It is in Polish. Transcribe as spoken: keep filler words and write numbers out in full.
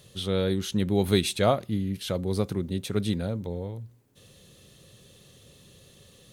że już nie było wyjścia i trzeba było zatrudnić rodzinę, bo